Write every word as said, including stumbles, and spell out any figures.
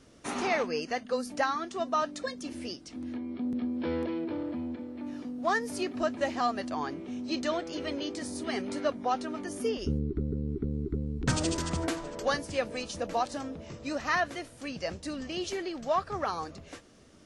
Stairway that goes down to about twenty feet. Once you put the helmet on, you don't even need to swim to the bottom of the sea. Once you have reached the bottom, you have the freedom to leisurely walk around